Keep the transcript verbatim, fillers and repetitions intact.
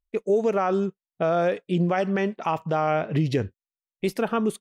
overall uh, environment of the region. इस तरह हम उस